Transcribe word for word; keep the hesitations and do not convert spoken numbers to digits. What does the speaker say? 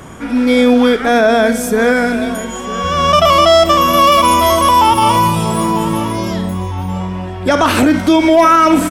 وآساني يا بحر الدموع